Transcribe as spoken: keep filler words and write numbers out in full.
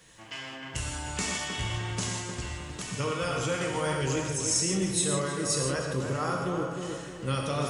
Dobar dan, želim moje Žikice Simić, emisija Leto u gradu na